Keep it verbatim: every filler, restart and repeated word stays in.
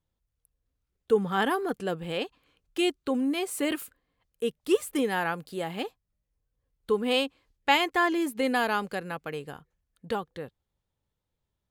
تمہارا مطلب ہے کہ تم نے صرف اکیس دن آرام کیا ہے؟ تمہیں پینتالیس دن آرام کرنا پڑے گا۔ (ڈاکٹر)